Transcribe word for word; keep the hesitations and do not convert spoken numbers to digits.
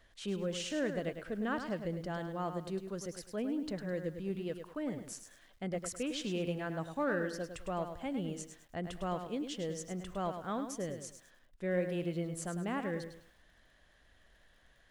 She was sure that it could not have been done while the Duke was explaining to her the beauty of quints, and expatiating on the horrors of twelve pennies, and twelve inches, and twelve ounces, variegated in some matters,